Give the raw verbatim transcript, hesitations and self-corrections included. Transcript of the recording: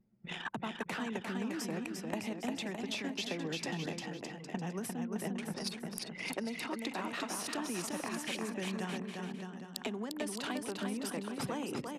about the kind of music that had entered the church they were attending. And I listened with interest. And they talked about how studies had actually been done. And when this type of music played